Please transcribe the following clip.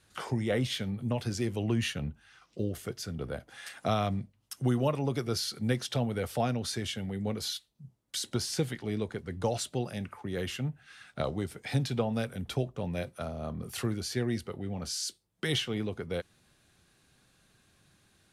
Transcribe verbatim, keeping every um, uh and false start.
creation, not his evolution, all fits into that. Um, we want to look at this next time with our final session. We want to specifically look at the gospel and creation. Uh, we've hinted on that and talked on that um, through the series, but we want to especially look at that